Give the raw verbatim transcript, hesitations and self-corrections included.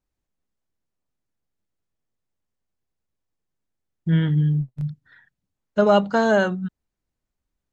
हम्म हम्म। तब आपका